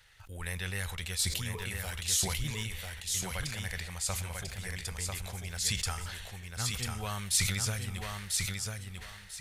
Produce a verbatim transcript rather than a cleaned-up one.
Unaendelea kutegea sikio idhaa ya Kiswahili inayopatikana katika masafa mafupi ya mita kumi na sita. Na mpendwa msikilizaji ni msikilizaji ni